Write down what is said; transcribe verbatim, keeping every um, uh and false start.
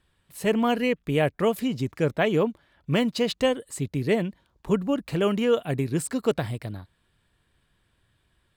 ᱥᱮᱨᱢᱟ ᱨᱮ ᱯᱮᱭᱟ ᱴᱨᱚᱯᱷᱤ ᱡᱤᱛᱠᱟᱹᱨ ᱛᱟᱭᱚᱢ ᱢᱮᱱᱪᱮᱥᱴᱟᱨ ᱥᱤᱴᱤ ᱨᱮᱱ ᱯᱷᱩᱴᱵᱚᱞ ᱠᱷᱮᱞᱳᱰᱤᱭᱟᱹ ᱟᱹᱰᱤ ᱨᱟᱹᱥᱠᱟᱹ ᱠᱚ ᱛᱟᱦᱮᱸ ᱠᱟᱱᱟ ᱾